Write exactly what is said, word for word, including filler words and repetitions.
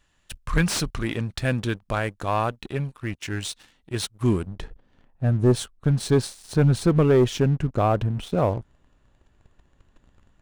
principally intended by God in creatures is good, and this consists in assimilation to God himself.